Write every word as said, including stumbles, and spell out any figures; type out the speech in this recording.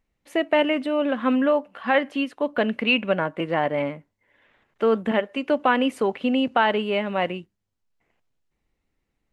सबसे पहले जो ल- हम लोग हर चीज को कंक्रीट बनाते जा रहे हैं, तो धरती तो पानी सोख ही नहीं पा रही है हमारी।